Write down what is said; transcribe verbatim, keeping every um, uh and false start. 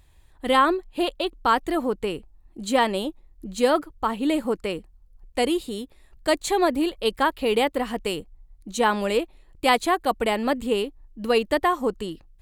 राम हे एक पात्र होते, ज्याने जग पाहिले होते, तरीही कच्छमधील एका खेड्यात राहते, ज्यामुळे त्याच्या कपड्यांमध्ये द्वैतता होती.